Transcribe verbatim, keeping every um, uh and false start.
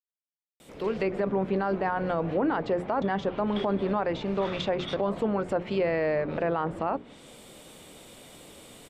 De exemplu, un final de an bun acesta, ne așteptăm în continuare și în două mii șaisprezece consumul să fie relansat.